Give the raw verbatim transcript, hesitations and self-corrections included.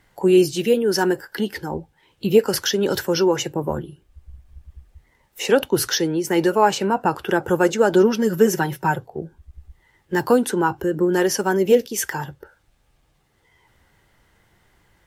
Ku jej zdziwieniu zamek kliknął i wieko skrzyni otworzyło się powoli. W środku skrzyni znajdowała się mapa, która prowadziła do różnych wyzwań w parku. Na końcu mapy był narysowany wielki skarb.